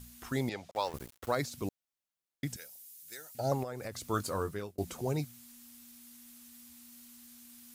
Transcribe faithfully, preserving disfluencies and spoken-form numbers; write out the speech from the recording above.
Premium quality, priced below retail. Their online experts are available twenty